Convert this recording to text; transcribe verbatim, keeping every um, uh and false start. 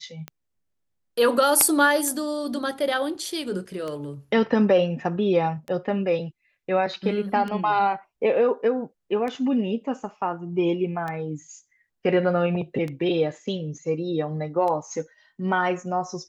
Eu gosto mais do, do material antigo do Criolo. Eu também, sabia? Eu também. Eu acho que ele tá Uhum. numa. Eu, eu, eu, eu acho bonito essa fase dele, mas querendo ou não, M P B, assim, seria um negócio. Mas nossos